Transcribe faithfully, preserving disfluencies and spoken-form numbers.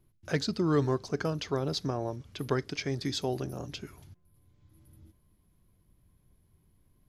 Exit the room or click on Tyrannus Malum to break the chains he's holding onto.